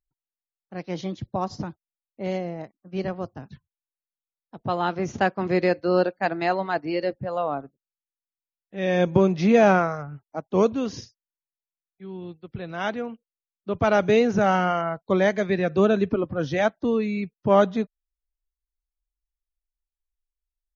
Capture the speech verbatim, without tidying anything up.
para que a gente possa é, vir a votar. A palavra está com o vereador Carmelo Madeira, pela ordem. É, bom dia a todos e o do plenário. Dou parabéns à colega vereadora ali pelo projeto e pode